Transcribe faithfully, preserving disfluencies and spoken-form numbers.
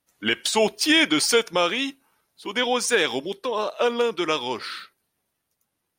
Les psautiers de sainte Marie sont des rosaires remontant à Alain de la Roche.